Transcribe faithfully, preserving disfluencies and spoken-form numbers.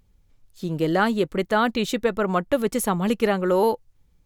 இங்கெல்லாம் எப்படித்தான் tissue paper மட்டும் வச்சு சமாளிக்கிறாங்களோ?